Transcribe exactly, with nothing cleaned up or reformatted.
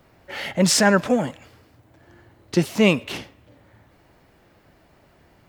And center point, to think